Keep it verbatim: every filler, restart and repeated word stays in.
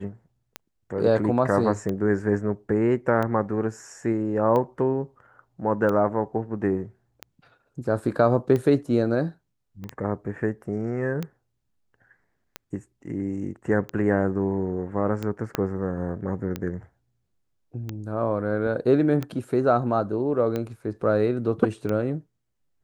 Então ele É, como clicava assim? assim duas vezes no peito, a armadura se auto-modelava ao corpo dele. Já ficava perfeitinha, né? Ficava perfeitinha e, e tinha ampliado várias outras coisas na armadura dele. Hum, Da hora. Era ele mesmo que fez a armadura, alguém que fez pra ele, Doutor Estranho.